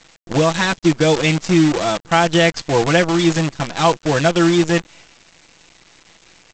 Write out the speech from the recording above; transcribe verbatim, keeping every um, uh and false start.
will have to go into uh, projects for whatever reason, come out for another reason.